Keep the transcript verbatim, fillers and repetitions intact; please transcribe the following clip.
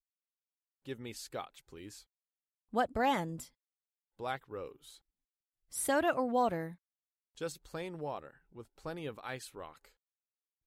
Give me scotch, please. What brand? Black Rose. Soda or water? Just plain water, with plenty of ice rock.